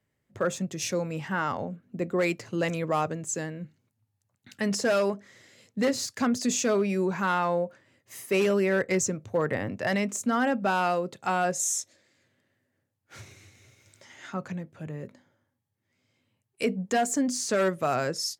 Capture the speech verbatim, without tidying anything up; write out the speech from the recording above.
person to show me how, the great Lenny Robinson. And so this comes to show you how failure is important. And it's not about us, how can I put it? It doesn't serve us